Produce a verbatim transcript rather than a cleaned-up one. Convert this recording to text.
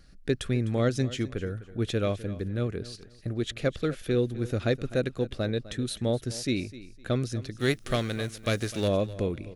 between Mars and Jupiter, which had often been noticed, and which Kepler filled with a hypothetical planet too small to see, comes into great prominence by this law of Bode.